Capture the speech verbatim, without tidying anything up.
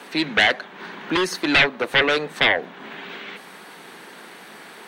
feedback, please fill out the following form.